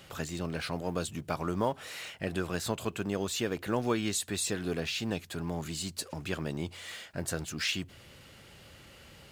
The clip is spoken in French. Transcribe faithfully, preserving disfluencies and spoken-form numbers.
président de la Chambre basse du Parlement. Elle devrait s'entretenir aussi avec l'envoyé spécial de la Chine actuellement en visite en Birmanie, Aung San Suu Kyi.